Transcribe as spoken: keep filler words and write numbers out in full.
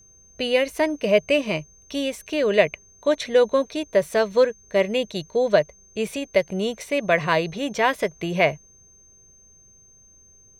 Pearson कहते हैं, कि इसके उलट, कुछ लोगों की तसव्वुर करने की क़ुव्वत, इसी तकनीक से बढ़ाई भी जा सकती है.